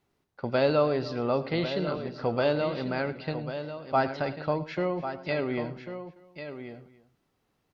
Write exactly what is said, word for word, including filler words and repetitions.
Covelo is the location of the Covelo American Viticultural Area.